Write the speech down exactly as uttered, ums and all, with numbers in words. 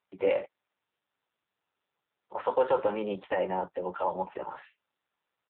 いて、そこちょっと見に行きたいなって僕は思ってます。